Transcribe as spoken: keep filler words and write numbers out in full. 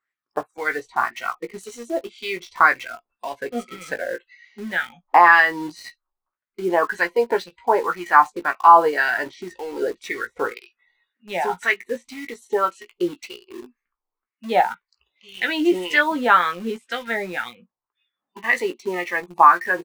before this time jump, because this isn't a huge time jump, all things Mm-mm. considered. No. And, you know, because I think there's a point where he's asking about Alia, and she's only, like, two or three. Yeah. So it's like, this dude is still, it's like, eighteen. Yeah. eighteen. I mean, he's still young. He's still very young. When I was eighteen, I drank vodka and